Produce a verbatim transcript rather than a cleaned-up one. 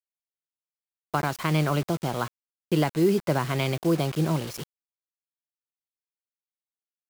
Paras hänen oli totella, sillä pyyhittävä hänen kuitenkin olisi.